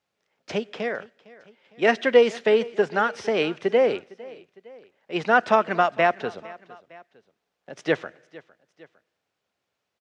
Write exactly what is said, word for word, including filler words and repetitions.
Take care. Yesterday's faith does not save today. He's not talking about baptism. That's different.